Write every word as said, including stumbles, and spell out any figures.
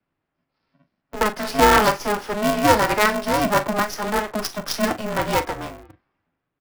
Va traslladar la seva família a la granja i va començar amb la reconstrucció immediatament.